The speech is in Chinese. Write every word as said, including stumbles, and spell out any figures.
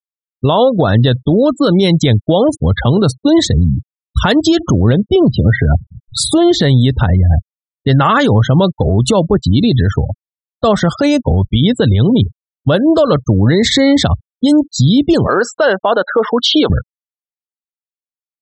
老管家独自面见广府城的孙神医，谈及主人病情时，孙神医坦言，这哪有什么狗叫不吉利之说，倒是黑狗鼻子灵敏，闻到了主人身上因疾病而散发的特殊气味。